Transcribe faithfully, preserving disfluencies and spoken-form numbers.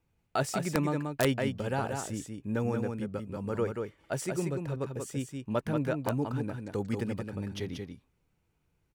ꯑꯁꯤꯒꯤꯗꯃꯛ ꯑꯩꯒꯤ ꯚꯔꯥ ꯑꯁꯤ ꯅꯉꯣꯟꯗ ꯄꯤꯕ ꯉꯝꯃꯔꯣꯏ꯫ ꯑꯁꯤꯒꯨꯝꯕ ꯊꯕꯛ ꯑꯁꯤ ꯃꯊꯪꯗ ꯑꯃꯨꯛ ꯍꯟꯅ ꯇꯧꯕꯤꯗꯅꯕ ꯈꯪꯍꯟꯖꯔꯤ꯫